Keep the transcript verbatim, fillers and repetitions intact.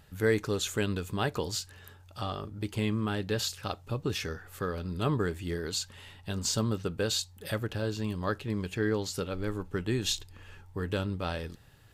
a very close friend of Michael's, uh, became my desktop publisher for a number of years. And some of the best advertising and marketing materials that I've ever produced were done by